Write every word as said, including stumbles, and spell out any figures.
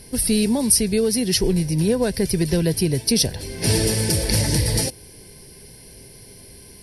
في منصب وزير شؤون الدينية وكاتب الدولة للتجارة.